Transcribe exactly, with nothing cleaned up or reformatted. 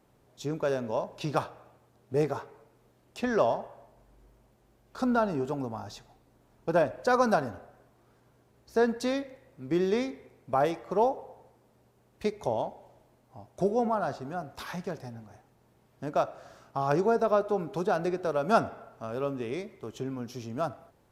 지금까지 한 거 기가, 메가, 킬러, 큰 단위 이 정도만 하시고, 그 다음에 작은 단위는 센치, 밀리, 마이크로, 피코, 어, 그거만 하시면 다 해결되는 거예요. 그러니까 아 이거에다가 좀 도저히 안 되겠다 그러면 어, 여러분들이 또 질문을 주시면